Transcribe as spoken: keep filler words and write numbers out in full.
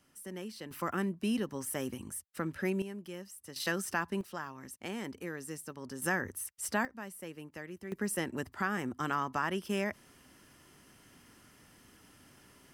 Destination for unbeatable savings. From premium gifts to show-stopping flowers and irresistible desserts. Start by saving thirty-three percent with Prime on all body care.